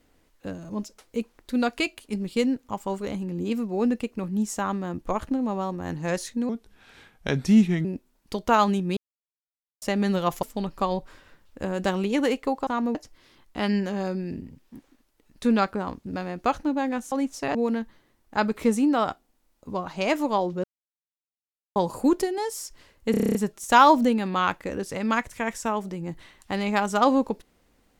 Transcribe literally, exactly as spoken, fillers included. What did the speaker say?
Uh, want ik, toen dat ik in het begin afvalvrij ging leven, woonde ik nog niet samen met een partner, maar wel met een huisgenoot. En die ging totaal niet mee. Zij minder afval vond ik al. Uh, daar leerde ik ook al samen met. En um, toen dat ik wel met mijn partner ben gaan iets wonen, heb ik gezien dat wat hij vooral wil, al goed in is, is het zelf dingen maken. Dus hij maakt graag zelf dingen. En hij gaat zelf ook op